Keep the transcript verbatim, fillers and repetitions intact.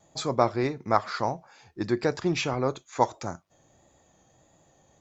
François Barré, marchand, et de Catherine Charlotte Fortin.